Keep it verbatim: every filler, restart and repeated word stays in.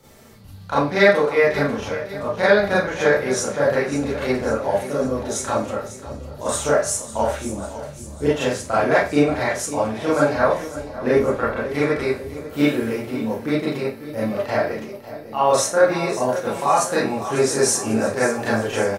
Compared to air temperature, apparent temperature is a better indicator of thermal discomfort or stress of human, which has direct impacts on human health, labor productivity, heat-related morbidity, and mortality. Our study of the faster increases in apparent temperature